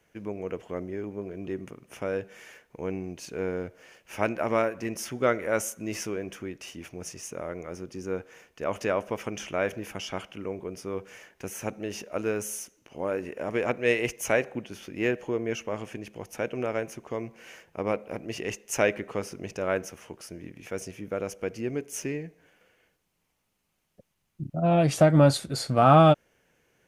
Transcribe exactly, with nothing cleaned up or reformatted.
Übungen oder Programmierübungen in dem Fall und äh, fand aber den Zugang erst nicht so intuitiv, muss ich sagen. Also diese, der, auch der Aufbau von Schleifen, die Verschachtelung und so, das hat mich alles, boah, aber hat mir echt Zeit, gut, jede Programmiersprache, finde ich, braucht Zeit, um da reinzukommen, aber hat, hat mich echt Zeit gekostet, mich da reinzufuchsen. Wie, ich weiß nicht, wie war das bei dir mit C? Ja, ich sage mal, es, es war